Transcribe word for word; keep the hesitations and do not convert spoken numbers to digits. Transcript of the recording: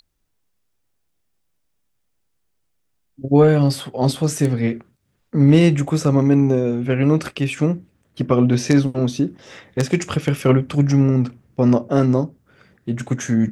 Ouais, en, so- en soi, c'est vrai. Mais du coup, ça m'amène euh, vers une autre question qui parle de saison aussi. Est-ce que tu préfères faire le tour du monde pendant un an et du coup, tu,